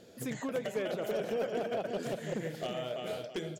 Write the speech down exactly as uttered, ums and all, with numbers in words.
Das ist in guter Gesellschaft. äh, bin,